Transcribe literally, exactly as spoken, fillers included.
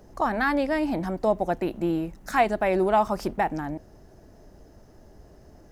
ก่อนหน้านี้ก็ยังเห็นทำตัวปกติดีใครจะไปรู้เราเขาคิดแบบนั้น